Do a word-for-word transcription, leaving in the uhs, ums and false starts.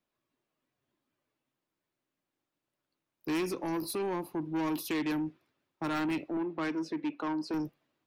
There is also a football stadium, Harane, owned by the city council.